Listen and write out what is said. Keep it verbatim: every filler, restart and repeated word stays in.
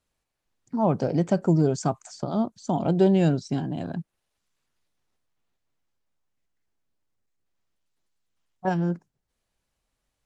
Orada öyle takılıyoruz hafta sonu. Sonra dönüyoruz yani eve. Evet.